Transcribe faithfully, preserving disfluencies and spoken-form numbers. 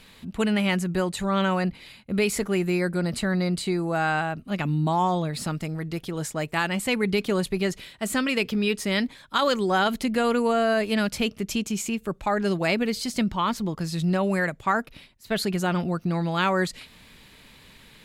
put in the hands of Bill Toronto, and basically they are going to turn into uh, like a mall or something ridiculous like that. And I say ridiculous because as somebody that commutes in, I would love to go to a, you know, take the T T C for part of the way, but it's just impossible because there's nowhere to park, especially because I don't work normal hours.